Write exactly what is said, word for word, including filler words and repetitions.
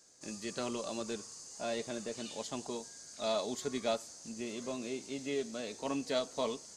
যেটা হলো আমাদের এখানে দেখেন অসংখ্য ঔষধি গাছ যে এবং এই এই যে করমচা ফল